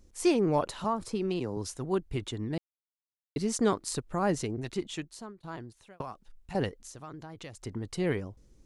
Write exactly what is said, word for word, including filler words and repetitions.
Seeing what hearty meals the wood pigeon made, it is not surprising that it should sometimes throw up pellets of undigested material.